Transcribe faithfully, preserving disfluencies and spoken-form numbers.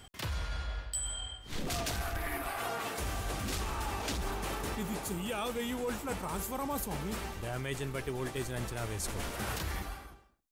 ఇది చెయ్య వెయ్యి వోల్ట్ల ట్రాన్స్ఫార్మర్ స్వామి. డ్యామేజ్ ని బట్టి వోల్టేజ్ అంచనా వేసుకో.